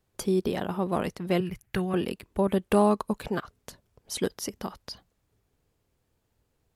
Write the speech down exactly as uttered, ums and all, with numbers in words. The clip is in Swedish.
tidigare har varit väldigt dålig både dag och natt. Slutcitat.